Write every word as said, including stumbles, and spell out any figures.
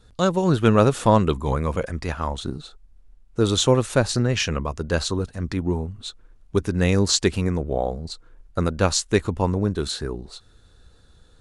I have always been rather fond of going over empty houses. There's a sort of fascination about the desolate, empty rooms, with the nails sticking in the walls and the dust thick upon the window sills.